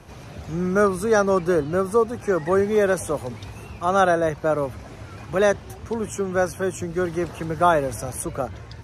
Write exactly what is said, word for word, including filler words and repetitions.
Mövzu yəni o deyil. Mövzu odur ki, boyunu yerə soxum. Anar Ələkbərov, blət pul üçün, vəzifə üçün Görgev kimi qayırırsan, suka.